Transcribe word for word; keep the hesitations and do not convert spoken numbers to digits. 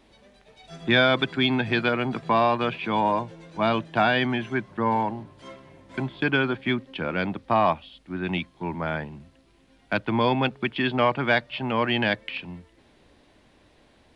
Here between the hither and the farther shore, while time is withdrawn, consider the future and the past with an equal mind, at the moment which is not of action or inaction.